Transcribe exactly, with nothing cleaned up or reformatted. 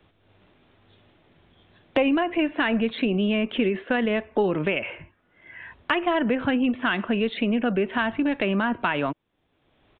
قیمت سنگ چینی کریستال قروه. اگر بخواهیم سنگ‌های چینی را به ترتیب قیمت بیان